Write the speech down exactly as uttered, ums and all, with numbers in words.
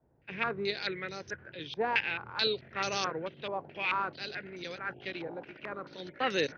هذه المناطق جاء القرار والتوقعات الأمنية والعسكرية التي كانت تنتظر